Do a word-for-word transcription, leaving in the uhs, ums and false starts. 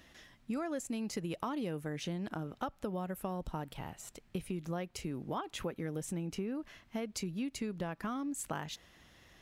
You're listening to the audio version of Up the Waterfall podcast. If you'd like to watch what you're listening to, head to youtube dot com slash